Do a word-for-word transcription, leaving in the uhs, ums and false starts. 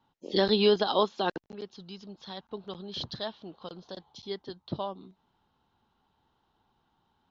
Seriöse Aussagen können wir zu diesem Zeitpunkt noch nicht treffen, konstatierte Tom.